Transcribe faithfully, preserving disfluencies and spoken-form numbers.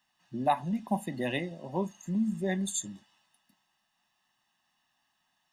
L'armée confédérée reflue vers le sud.